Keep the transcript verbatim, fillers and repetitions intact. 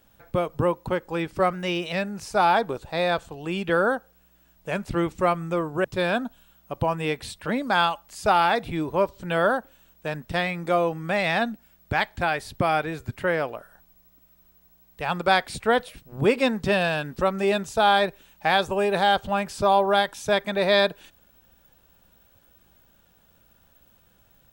But broke quickly from the inside with half leader. Then through from the written. Up on the extreme outside, Hugh Hoofner. Then Tango Man. Back tie spot is the trailer. Down the back stretch, Wigginton from the inside has the lead a half length. Solrak second ahead.